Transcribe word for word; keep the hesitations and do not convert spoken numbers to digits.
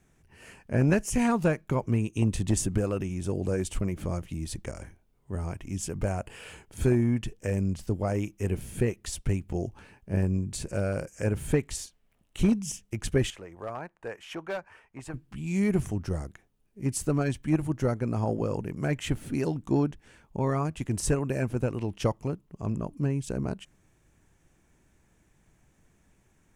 And that's how that got me into disabilities all those twenty-five years ago, right? Is about food and the way it affects people, and uh, it affects kids especially, right? That sugar is a beautiful drug. It's the most beautiful drug in the whole world. It makes you feel good, all right? You can settle down for that little chocolate. I'm not me so much.